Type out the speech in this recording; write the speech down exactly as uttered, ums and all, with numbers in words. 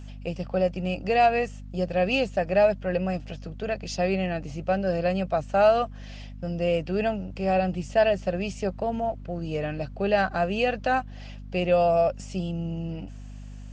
Esta escuela tiene graves y atraviesa graves problemas de infraestructura que ya vienen anticipando desde el año pasado, donde tuvieron que garantizar el servicio como pudieron. La escuela abierta, pero sin